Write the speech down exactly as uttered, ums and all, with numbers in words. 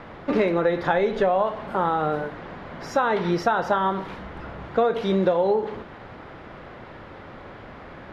今期我哋睇咗啊三十二、三十三，嗰個見到